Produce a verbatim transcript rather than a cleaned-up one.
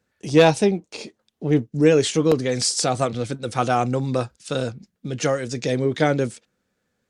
Yeah, I think we've really struggled against Southampton. I think they've had our number for majority of the game. We were kind of